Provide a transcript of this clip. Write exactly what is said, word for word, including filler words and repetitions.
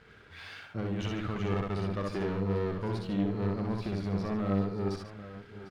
Jeżeli chodzi o reprezentację Polski, emocje związane z